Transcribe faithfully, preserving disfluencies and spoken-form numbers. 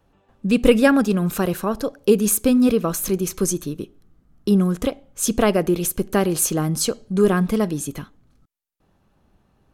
Vi preghiamo di non fare foto e di spegnere i vostri dispositivi. Inoltre, si prega di rispettare il silenzio durante la visita.